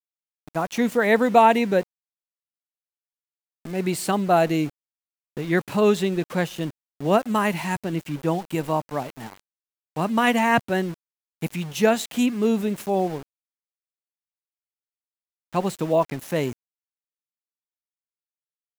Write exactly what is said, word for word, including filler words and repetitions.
Not true for everybody, but maybe somebody that you're posing the question, what might happen if you don't give up right now? What might happen if you just keep moving forward? Help us to walk in faith.